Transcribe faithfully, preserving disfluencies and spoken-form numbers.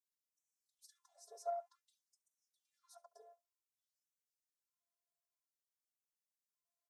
इसके साथ हो सकते हैं।